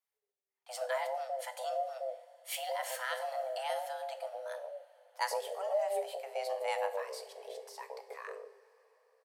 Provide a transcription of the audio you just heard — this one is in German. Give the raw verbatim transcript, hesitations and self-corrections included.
Diesen alten, verdienten, viel erfahrenen, ehrwürdigen Mann. Dass ich unhöflich gewesen wäre, weiß ich nicht, sagte K.